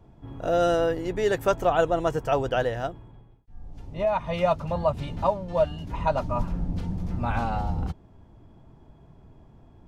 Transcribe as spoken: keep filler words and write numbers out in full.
أه يبي لك فترة على بال ما تتعود عليها. يا حياكم الله في أول حلقة مع